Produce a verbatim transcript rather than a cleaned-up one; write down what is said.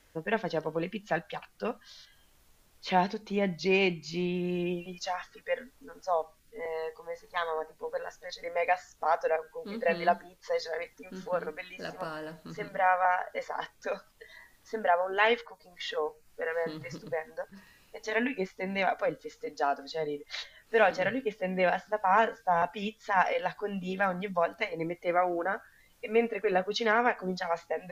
però faceva proprio le pizze al piatto, c'era tutti gli aggeggi, i ciaffi per, non so, eh, come si chiama, ma tipo per la specie di mega spatola con cui prendi la Mhm, pizza e ce la metti in forno, mhm. La bellissimo. pala. Mhm. Sembrava, esatto, sembrava un live cooking show, veramente stupendo. E c'era lui che stendeva, poi il festeggiato, faceva ridere, però c'era lui che stendeva sta, pa- sta pizza e la condiva ogni volta e ne metteva una, e mentre quella cucinava cominciava a stendere